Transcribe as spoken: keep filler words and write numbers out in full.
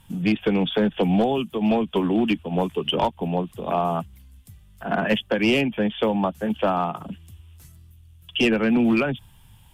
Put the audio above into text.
visto in un senso molto molto ludico, molto gioco, molto uh, uh, esperienza, insomma, senza chiedere nulla.